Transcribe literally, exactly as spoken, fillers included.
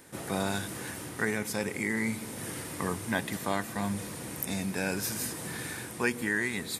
Uh, right outside of Erie, or not too far from, and uh, this is Lake Erie. It's